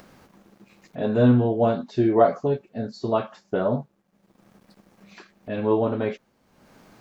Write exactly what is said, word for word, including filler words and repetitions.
And then we'll want to right click and select fill. And we'll want to make